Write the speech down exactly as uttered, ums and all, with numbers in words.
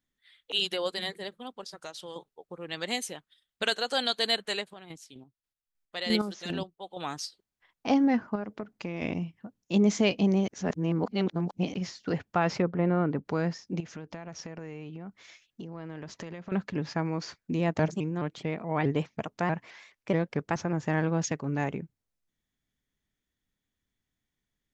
y debo tener el teléfono por si acaso ocurre una emergencia. Pero trato de no tener teléfono encima para No, disfrutarlo sí. un poco más. Es mejor porque en ese, en esa, en el- es tu espacio pleno donde puedes disfrutar hacer de ello. Y bueno, los teléfonos que lo usamos día, tarde y noche o al despertar, creo que pasan a ser algo secundario.